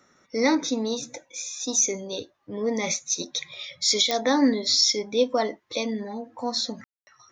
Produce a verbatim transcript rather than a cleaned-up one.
Intimiste, si ce n'est monastique, ce jardin ne se dévoile pleinement qu'en son cœur.